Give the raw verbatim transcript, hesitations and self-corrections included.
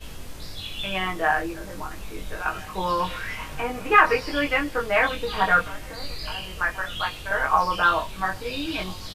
And, uh, you know, they wanted to, so that was cool. And, yeah, basically then from there we just had our, I did my first lecture all about marketing and